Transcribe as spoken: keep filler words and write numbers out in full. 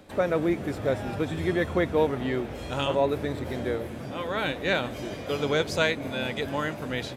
Spend a week discussing this, but should you give you a quick overview uh-huh. of all the things you can do? All right, yeah. Go to the website and uh, get more information.